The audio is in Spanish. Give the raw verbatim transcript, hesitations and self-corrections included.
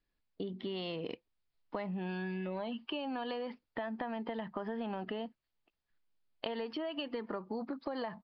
y que pues no es que no le des tanta mente a las cosas, sino que el hecho de que te preocupes por las